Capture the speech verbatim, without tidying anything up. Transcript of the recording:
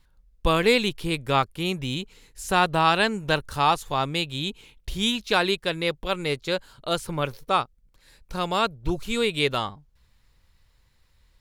पढ़े-लिखे गाह्कें दी सधारण दरखास्त फार्में गी ठीक चाल्ली कन्नै भरने च असमर्थता थमां दुखी होई गेदा आं।